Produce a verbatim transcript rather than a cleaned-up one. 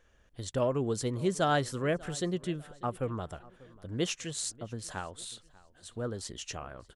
His daughter was in his eyes the representative of her mother, the mistress of his house, as well as his child.